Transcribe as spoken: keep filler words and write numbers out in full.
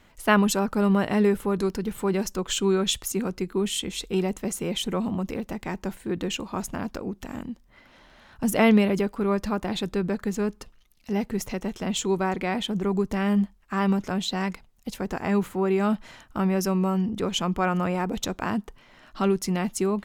Számos alkalommal előfordult, hogy a fogyasztók súlyos, pszichotikus és életveszélyes rohamot éltek át a fürdősó használata után. Az elmére gyakorolt hatása többek között leküzdhetetlen sóvárgás a drog után, álmatlanság, egyfajta eufória, ami azonban gyorsan paranoiába csap át, halucinációk